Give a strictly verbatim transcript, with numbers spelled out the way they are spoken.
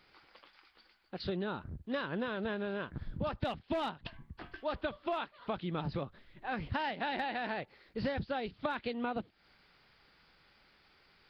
Actually, nah. Nah, nah, nah, nah, nah. What the fuck? What the fuck? Fuck you, might as well. Uh, hey, hey, hey, hey, hey. This episode fucking mother...